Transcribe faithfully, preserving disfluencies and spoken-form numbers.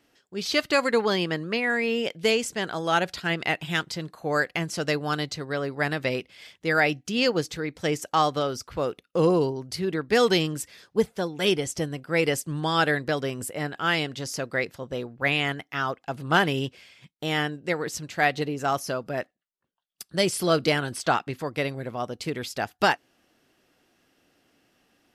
We shift over to William and Mary. They spent a lot of time at Hampton Court, and so they wanted to really renovate. Their idea was to replace all those, quote, old Tudor buildings with the latest and the greatest modern buildings. And I am just so grateful they ran out of money. And there were some tragedies also, but they slowed down and stopped before getting rid of all the Tudor stuff. But